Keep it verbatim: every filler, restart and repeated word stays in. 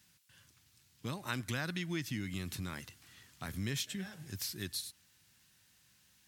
Well, I'm glad to be with you again tonight. I've missed you. It's it's